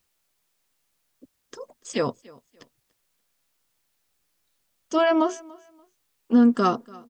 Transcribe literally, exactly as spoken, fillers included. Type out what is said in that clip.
どっちよ。取れます。なんか、